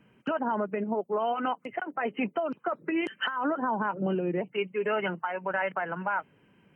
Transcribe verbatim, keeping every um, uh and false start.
รถเฮามันเป็นหกล้อเนาะสิข้างไปสิต้นก็ปีหาวรถเฮาหักหมดเลยเด้ติดอยู่เด้อยังไปบ่ได้ไปลำบาก